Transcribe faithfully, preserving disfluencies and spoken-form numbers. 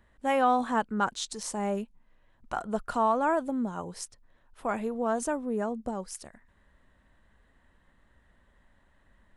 They all had much to say, but the caller the most, for he was a real boaster.